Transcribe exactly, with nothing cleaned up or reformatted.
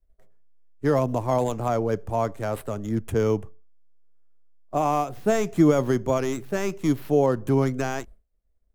here on the Harland Highway Podcast on YouTube. Uh, thank you, everybody. Thank you for doing that.